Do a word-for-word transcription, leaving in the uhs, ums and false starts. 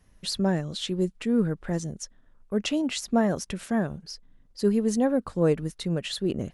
smiles she withdrew her presence, or changed smiles to frowns, so he was never cloyed with too much sweetness.